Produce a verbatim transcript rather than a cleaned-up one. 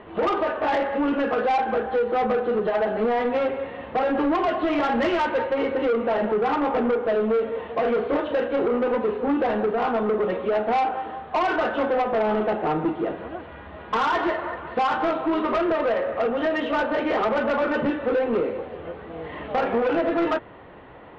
हो सकता है स्कूल में पचास बच्चे सौ बच्चे तो ज्यादा नहीं आएंगे, परंतु वो बच्चे यहाँ नहीं आ सकते, इसलिए उनका इंतजाम अपन लोग करेंगे। और ये सोच करके उन लोगों के स्कूल का इंतजाम हम लोगों ने किया था और बच्चों को वहां पढ़ाने का काम भी किया था। आज सात सौ स्कूल तो बंद हो गए और मुझे विश्वास है कि हवर दबर में फिर खुलेंगे, पर खोलने से कोई